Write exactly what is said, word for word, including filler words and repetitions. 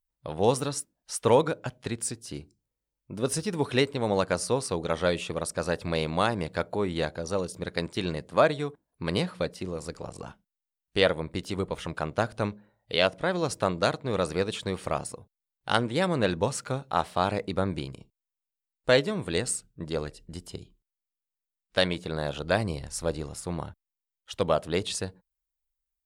Возраст строго от тридцати. двадцатидвухлетнего молокососа, угрожающего рассказать моей маме, какой я оказалась меркантильной тварью, мне хватило за глаза. Первым пяти выпавшим контактам я отправила стандартную разведочную фразу «Andiamo nel bosco a fare i bambini». «Пойдем в лес делать детей». Томительное ожидание сводило с ума. Чтобы отвлечься,